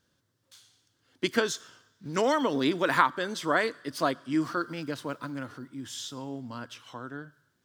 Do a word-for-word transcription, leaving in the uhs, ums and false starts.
Because normally what happens, right? It's like, you hurt me, guess what? I'm going to hurt you so much harder.